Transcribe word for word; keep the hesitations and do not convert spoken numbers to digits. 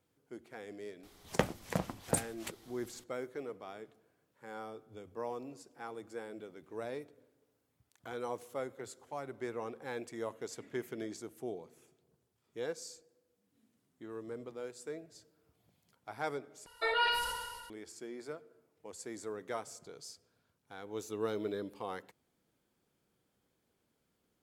who came in, and we've spoken about how the bronze, Alexander the Great, and I've focused quite a bit on Antiochus Epiphanes the Fourth. Yes? You remember those things? I haven't Julius Caesar or Caesar Augustus uh, was the Roman Empire.